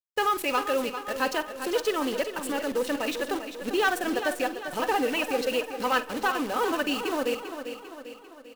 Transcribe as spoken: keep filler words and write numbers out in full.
तमां सेवां करोमि तथा च सुनिश्चिनोमि यत् अस्माकं दोषं परिष्कर्तुं द्वितीयावसरं दत्तस्य भवतः निर्णयस्य विषये भवान् अनुतापं न अनुभवति इति महोदय।